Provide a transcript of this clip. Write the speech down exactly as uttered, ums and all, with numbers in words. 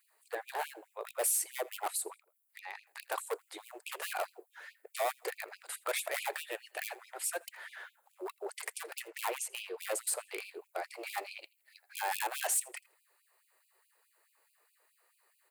تمام، بس يحب نفسه يعني انت تاخد يوم كده او تقعد ما تفكرش في اي حاجه غير ان انت قاعد مع نفسك و- وتكتب انت عايز ايه وعايز توصل لايه، وبعدين يعني انا قسمت